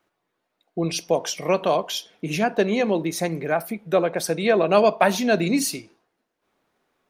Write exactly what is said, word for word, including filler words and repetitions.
Uns pocs retocs i ja teníem el disseny gràfic de la que seria la nova pàgina d'inici!